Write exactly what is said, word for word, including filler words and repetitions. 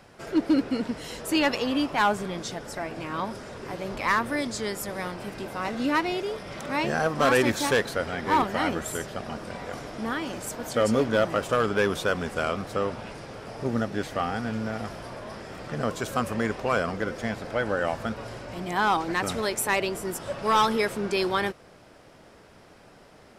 So you have eighty thousand in chips right now. I think average is around fifty-five. Do you have eighty, right? Yeah, I have about eighty-six, I think. Oh, eighty-five nice. Or six, something like that. Yeah. Nice. What's so I moved up. I started the day with seventy thousand, so moving up just fine. And, uh, you know, it's just fun for me to play. I don't get a chance to play very often. I know, and that's so really exciting since we're all here from day one of